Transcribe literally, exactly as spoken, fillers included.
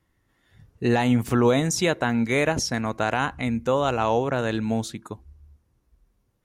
La influencia tanguera se notará en toda la obra del músico.